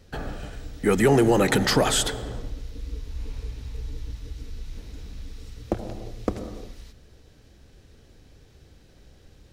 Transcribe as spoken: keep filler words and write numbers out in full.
You're the only one I can trust.